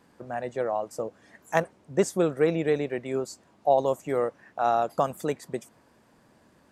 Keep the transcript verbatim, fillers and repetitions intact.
manager also, and this will really really reduce all of your uh, conflicts between